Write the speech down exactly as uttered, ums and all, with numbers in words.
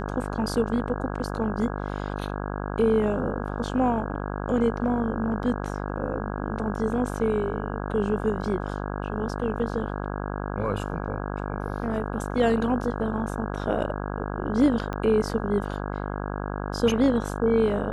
Je trouve qu'on survit beaucoup plus qu'on vit. Et euh, franchement, honnêtement, mon but euh, dans dix ans, c'est que je veux vivre. Tu vois ce que je veux dire? Ouais, je comprends, je comprends. Ouais, parce qu'il y a une grande différence entre euh, vivre et survivre. Survivre, c'est euh,